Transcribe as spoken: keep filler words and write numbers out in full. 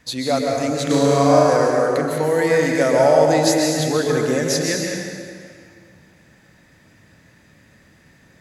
So you got the things going on that are working for you. You got all these things working against you.